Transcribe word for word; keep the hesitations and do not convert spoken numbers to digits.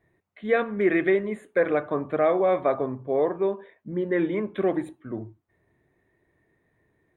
Kiam mi revenis per la kontraŭa vagonpordo, mi ne lin trovis plu.